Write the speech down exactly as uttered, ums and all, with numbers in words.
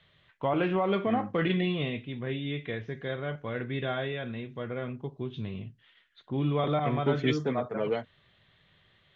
College वालों को ना हम्म। पड़ी नहीं है कि भाई ये कैसे कर रहा है, पढ़ भी रहा है या नहीं पढ़ रहा है, उनको कुछ नहीं है। स्कूल वाला इनको हमारा जो फीस से पढ़ाता है, मतलब है।